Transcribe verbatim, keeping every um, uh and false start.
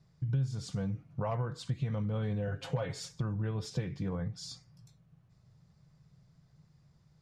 A businessman, Roberts became a millionaire twice through real estate dealings.